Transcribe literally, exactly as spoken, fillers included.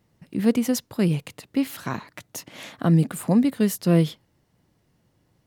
über dieses Projekt befragt. Am Mikrofon begrüßt euch